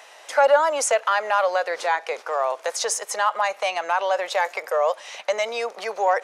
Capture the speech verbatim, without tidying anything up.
Cardellon, you said, I'm not a leather jacket girl. That's just, it's not my thing. I'm not a leather jacket girl. And then you, you wore it